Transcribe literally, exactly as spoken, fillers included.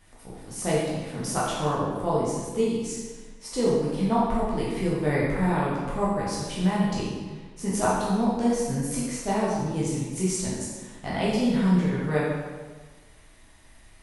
for safety from such horrible follies as these, still we cannot properly feel very proud of the progress of humanity, since after not less than six thousand years of existence and eighteen hundred of rev